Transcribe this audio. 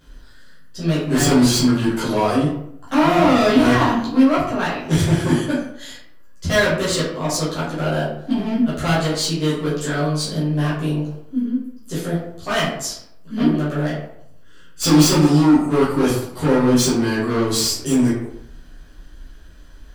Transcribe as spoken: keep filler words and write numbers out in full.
to make we some some of you Kauai. Oh yeah, we love Kauai. Tara Bishop also talked about a mm-hmm. a project she did with drones and mapping mm-hmm. different plants. Mm-hmm. If I remember right. So you said that you work with coral reefs and mangroves in the